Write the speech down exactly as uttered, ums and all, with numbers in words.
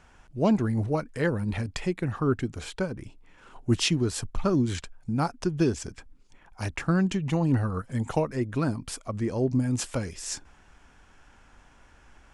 Wondering what errand had taken her to the study, which she was supposed not to visit, I turned to join her and caught a glimpse of the old man's face.